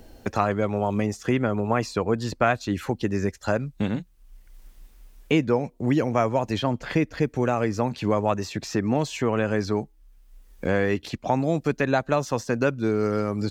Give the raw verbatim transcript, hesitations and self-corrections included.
être arrivé à un moment mainstream, à un moment, ils se redispatchent et il faut qu'il y ait des extrêmes. Mmh. Et donc, oui, on va avoir des gens très, très polarisants qui vont avoir des succès monstres sur les réseaux euh, et qui prendront peut-être la place en stand-up de, de